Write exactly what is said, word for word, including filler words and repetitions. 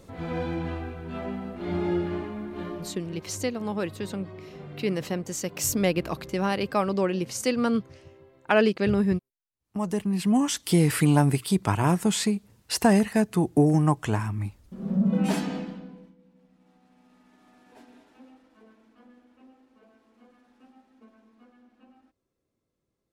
Sunn livsstil, og nå høres ut som kvinne femtiseks meget aktiv her, ikke har noe dårlig livsstil, men er det likevel noe hun... Μοντερνισμός και φινλανδική παράδοση στα έργα του Ούνο Κλάμι.